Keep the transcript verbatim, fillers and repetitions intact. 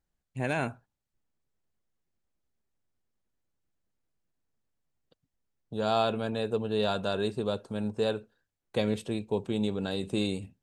है ना। यार मैंने तो, मुझे याद आ रही सी बात, मैंने तो यार केमिस्ट्री की कॉपी नहीं बनाई थी।